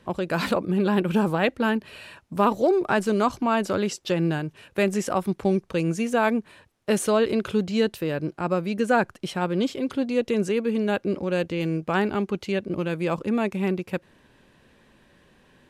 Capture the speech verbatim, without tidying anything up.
auch egal ob Männlein oder Weiblein. Warum also nochmal soll ich es gendern, wenn Sie es auf den Punkt bringen? Sie sagen, es soll inkludiert werden. Aber wie gesagt, ich habe nicht inkludiert den Sehbehinderten oder den Beinamputierten oder wie auch immer gehandicapt.